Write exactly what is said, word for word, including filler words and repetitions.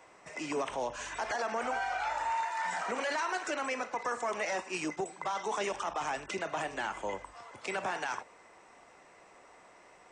F E U ako. At alam mo, nung, nung nalaman ko na may magpa-perform na F E U, bago kayo kabahan, kinabahan na ako. Kinabahan na ako.